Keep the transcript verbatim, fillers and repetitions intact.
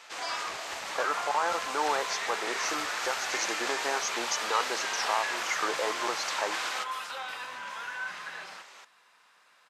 It requires no explanation, just as the universe needs none as it travels through endless time.